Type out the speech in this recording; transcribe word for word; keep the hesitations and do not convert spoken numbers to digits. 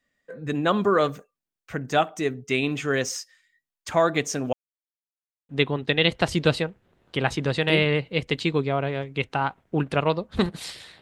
the number of productive, dangerous targets and de contener esta situación, que la situación sí. es este chico que ahora que está ultra roto.